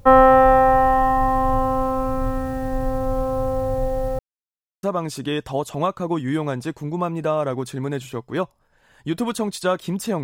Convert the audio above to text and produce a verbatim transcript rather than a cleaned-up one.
방식이 더 정확하고 유용한지 궁금합니다 라고 질문해 주셨고요. 유튜브 청취자 김채영